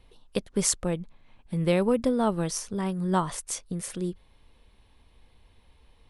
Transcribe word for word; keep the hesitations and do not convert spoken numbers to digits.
it whispered, and there were the lovers lying lost in sleep.